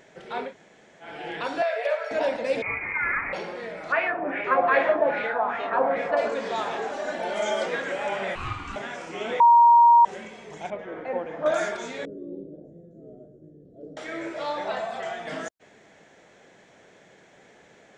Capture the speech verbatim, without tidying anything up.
I'm, I'm never going to make I am, I, I don't want to try. I will say goodbye. I hope you're recording. And first, you, you know that.